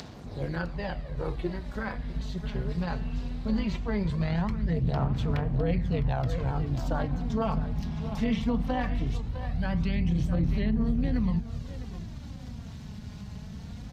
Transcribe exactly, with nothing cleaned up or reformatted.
They're not bent, broken, or cracked. It's securely metal. With these springs, ma'am, they bounce around, break, they bounce around inside the drum. Additional factors, not dangerously thin or a minimum